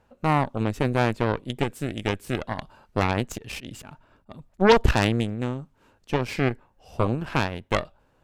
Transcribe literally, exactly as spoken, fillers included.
那我们现在就一个字一个字啊来解释一下。呃，郭台铭呢，就是鸿海的